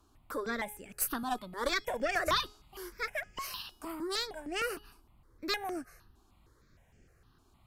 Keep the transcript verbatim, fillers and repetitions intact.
木枯らしや貴様らと慣れ合って覚えはない。ごめんごめん。でも